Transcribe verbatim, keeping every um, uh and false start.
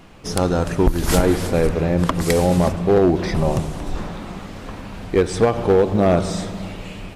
sada čuli zaista je veoma poučno, jer svako od nas